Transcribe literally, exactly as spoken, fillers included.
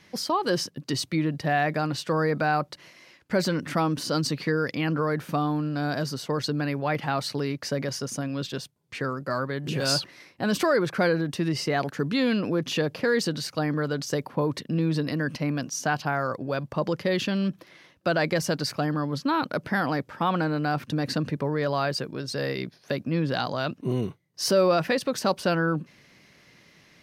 I saw this disputed tag on a story about President Trump's unsecure Android phone uh, as the source of many White House leaks. I guess this thing was just pure garbage. Yes. Uh, and the story was credited to the Seattle Tribune, which uh, carries a disclaimer that it's a, quote, news and entertainment satire web publication. But I guess that disclaimer was not apparently prominent enough to make some people realize it was a fake news outlet. Mm. So uh, Facebook's Help Center